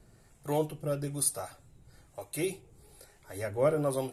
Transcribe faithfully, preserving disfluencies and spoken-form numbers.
pronto para degustar, ok? Aí agora nós vamos